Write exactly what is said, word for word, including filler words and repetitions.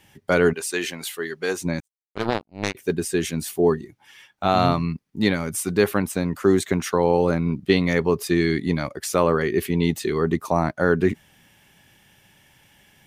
better decisions for your business. It won't make the decisions for you. Um, mm-hmm. You know, it's the difference in cruise control and being able to, you know, accelerate if you need to, or decline or de-